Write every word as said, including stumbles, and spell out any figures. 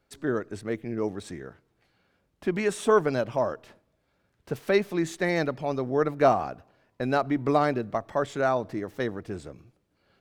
Spirit is making you overseer. To be a servant at heart, to faithfully stand upon the Word of God and not be blinded by partiality or favoritism,